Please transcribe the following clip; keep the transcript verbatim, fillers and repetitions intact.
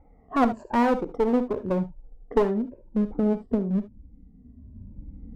Hence, I did deliberately drink and play a film.